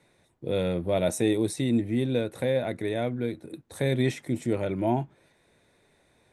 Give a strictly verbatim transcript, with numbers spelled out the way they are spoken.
Euh, voilà, c'est aussi une ville très agréable, très riche culturellement.